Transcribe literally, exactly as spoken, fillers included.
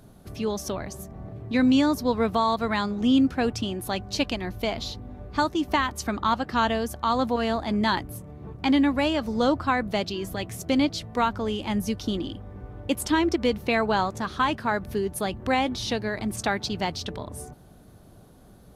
Fuel source. Your meals will revolve around lean proteins like chicken or fish, healthy fats from avocados, olive oil, and nuts, and an array of low-carb veggies like spinach, broccoli, and zucchini. It's time to bid farewell to high-carb foods like bread, sugar, and starchy vegetables.